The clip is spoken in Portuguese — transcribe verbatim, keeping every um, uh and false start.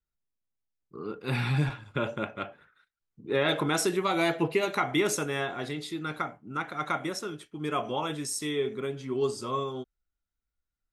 É, começa devagar, é porque a cabeça, né? A gente, na, ca- na a cabeça, tipo, Mirabola é de ser grandiosão,